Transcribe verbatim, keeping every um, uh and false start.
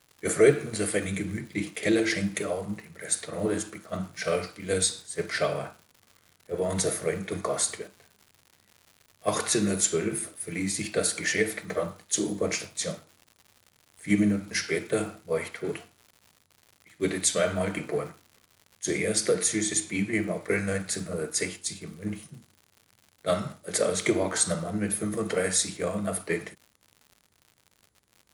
Wir freuten uns auf einen gemütlichen Kellerschenkeabend im Restaurant des bekannten Schauspielers Sepp Schauer. Er war unser Freund und Gastwirt. achtzehn Uhr zwölf verließ ich das Geschäft und rannte zur U-Bahn-Station. Vier Minuten später war ich tot. Ich wurde zweimal geboren. Zuerst als süßes Baby im April neunzehnhundertsechzig in München, dann als ausgewachsener Mann mit fünfunddreißig Jahren auf der